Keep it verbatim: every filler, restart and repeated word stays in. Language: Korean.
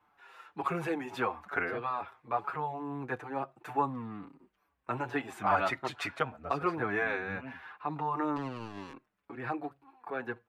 뭐 그런 셈이죠. 그래요? 제가 마크롱 대통령 두 번 만난 적이 있습니다. 아, 직접 직접 만났어요. 아, 그럼요. 예. 음. 한 번은 우리 한국과 이제